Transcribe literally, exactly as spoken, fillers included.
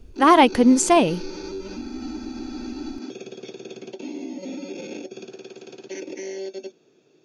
That I couldn't say.